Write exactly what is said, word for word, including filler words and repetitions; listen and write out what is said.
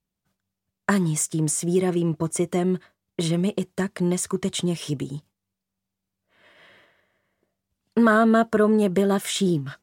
Ani s tím svíravým pocitem, že mi i tak neskutečně chybí. Máma pro mě byla vším.